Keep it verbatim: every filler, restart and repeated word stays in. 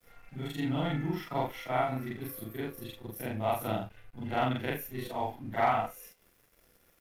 Durch den neuen Duschkopf sparen Sie bis zu vierzig Prozent Wasser und damit letztlich auch Gas.